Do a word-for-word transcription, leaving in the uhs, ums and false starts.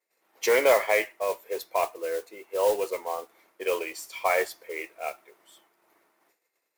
During the height of his popularity, Hill was among Italy's highest paid actors.